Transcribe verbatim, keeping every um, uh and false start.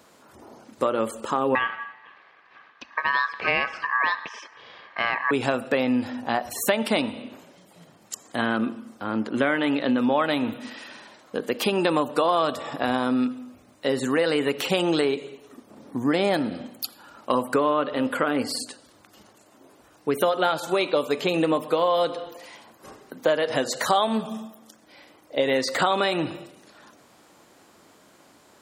but of power. We have been uh, thinking um, and learning in the morning that the kingdom of God um, is really the kingly reign of God in Christ. We thought last week of the kingdom of God, that it has come, it is coming,